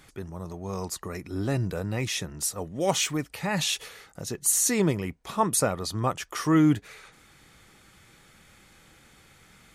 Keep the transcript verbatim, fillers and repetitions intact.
been one of the world's great lender nations, awash with cash as it seemingly pumps out as much crude